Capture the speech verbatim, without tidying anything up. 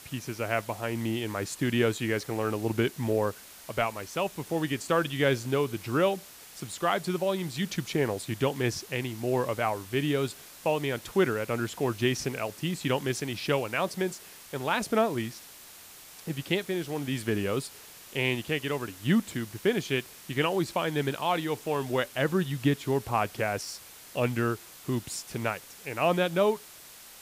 pieces I have behind me in my studio so you guys can learn a little bit more about myself. Before we get started, you guys know the drill. Subscribe to the Volumes YouTube channel so you don't miss any more of our videos. Follow me on Twitter at underscore Jason L T so you don't miss any show announcements. And last but not least, if you can't finish one of these videos and you can't get over to YouTube to finish it, you can always find them in audio form wherever you get your podcasts under Hoops Tonight. And on that note,